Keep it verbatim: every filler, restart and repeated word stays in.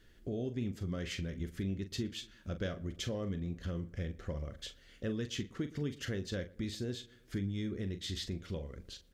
all the information at your fingertips about retirement income and products, and lets you quickly transact business for new and existing clients.